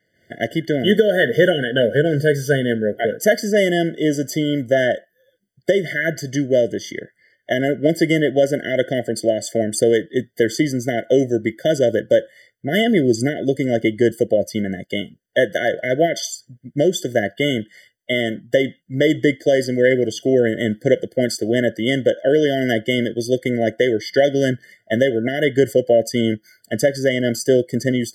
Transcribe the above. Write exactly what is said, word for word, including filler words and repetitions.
I keep doing you it. You go ahead. Hit on it. No, hit on Texas A and M real quick. Right. Texas A and M is a team that they've had to do well this year. And once again, it wasn't out-of-conference loss for them, so it, it, their season's not over because of it. But Miami was not looking like a good football team in that game. I, I watched most of that game, and they made big plays and were able to score and, and put up the points to win at the end. But early on in that game, it was looking like they were struggling, and they were not a good football team. And Texas A and M still continues